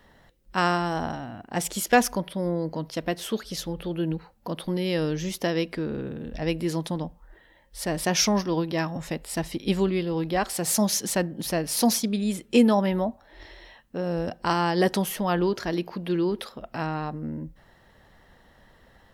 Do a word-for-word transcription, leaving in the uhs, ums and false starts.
à, à ce qui se passe quand on, quand il n'y a pas de sourds qui sont autour de nous, quand on est euh, juste avec, euh, avec des entendants. Ça, ça change le regard, en fait. Ça fait évoluer le regard, ça, sens, ça, ça sensibilise énormément euh, à l'attention à l'autre, à l'écoute de l'autre, à...